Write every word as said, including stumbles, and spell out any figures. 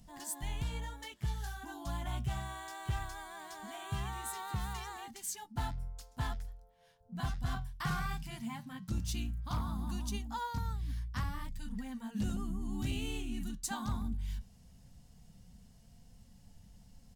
cause they don't make a lot of what I got. Ladies, if you feel me, this your bop, bop, bop, bop. I could have my Gucci on, Gucci on. I could wear my Louis Vuitton.